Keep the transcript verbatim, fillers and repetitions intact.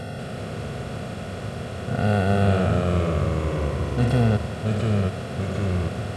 à, nói chung là nói chung là nói chung là